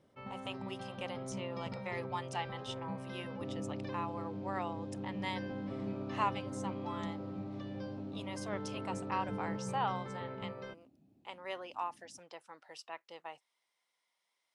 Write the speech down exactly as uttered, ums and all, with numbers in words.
I think we can get into like a very one-dimensional view, which is like our world, and then having someone, you know, sort of take us out of ourselves and and, and really offer some different perspective, I